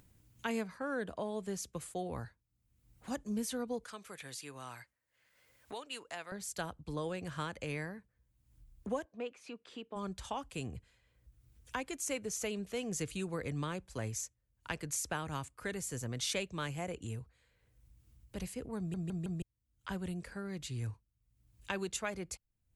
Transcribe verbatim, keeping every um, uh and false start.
I have heard all this before. What miserable comforters you are. Won't you ever stop blowing hot air? What makes you keep on talking? I could say the same things if you were in my place. I could spout off criticism and shake my head at you. But if it were me, me, me I would encourage you. I would try to... T-